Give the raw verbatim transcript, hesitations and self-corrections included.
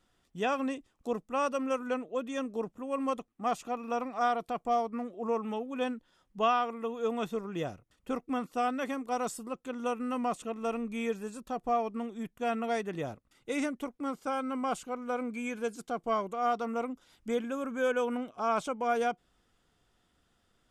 Ýagny gurply adamlar bilen o diýen gurply bolmadyk maşgarlaryň ara tapagynyň ululmagy bilen baglygy öňe sürilýär. Türkmenistanda hem garasyzlyk gillerini maşgarlaryň giýirdici tapagynyň üýtgänini gaýdylýar. Eýhem Türkmenistanda maşgarlaryň giýirdici tapagy adamlaryň belli bir böleginiň aşa baýap